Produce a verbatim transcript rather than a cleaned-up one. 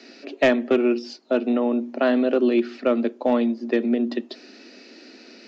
Emperors are known primarily from the coins they minted.